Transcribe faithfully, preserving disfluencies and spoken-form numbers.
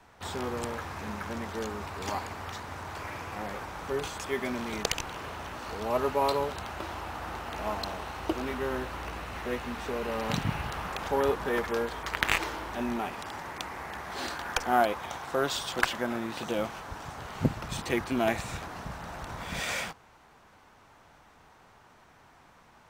Soda and vinegar rock. Alright, first you're going to need a water bottle, uh, vinegar, baking soda, toilet paper, and a knife. Alright, first what you're going to need to do is take the knife,